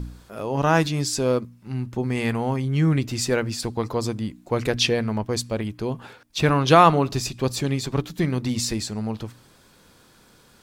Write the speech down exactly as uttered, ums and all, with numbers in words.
Origins un po' meno, in Unity si era visto qualcosa di qualche accenno ma poi è sparito. C'erano già molte situazioni, soprattutto in Odyssey sono molto